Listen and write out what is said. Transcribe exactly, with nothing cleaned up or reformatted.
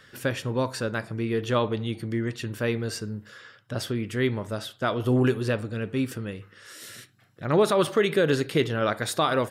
professional boxer, and that can be your job, and you can be rich and famous, and that's what you dream of. That's that was all it was ever going to be for me. And I was I was pretty good as a kid, you know. Like I started off